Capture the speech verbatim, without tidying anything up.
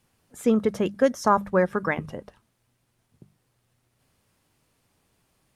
seem to take good software for granted.